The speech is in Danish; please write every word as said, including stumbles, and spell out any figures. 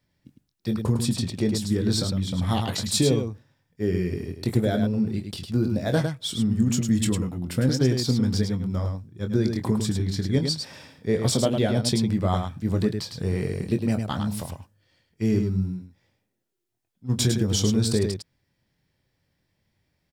den kunstige intelligens, vi alle sammen ligesom har accepteret. Øh, det kan være, at nogen ikke ved, den er der, som YouTube-videoen og Google Translate, som man tænker, nå, jeg ved ikke, det er kunstig intelligens. Øh, og så var der de andre ting, vi var, vi var lidt, øh, lidt mere bange for. Øh, nu til det var sundhedsstat.